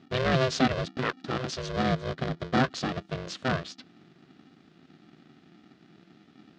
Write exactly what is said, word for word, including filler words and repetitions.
They know they said it was Pop Thomas's way of looking at the dark side of things first.